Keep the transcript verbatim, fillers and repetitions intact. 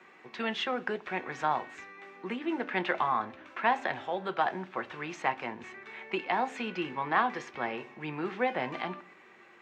To ensure good print results, leaving the printer on, press and hold the button for three seconds. The L C D will now display Remove Ribbon and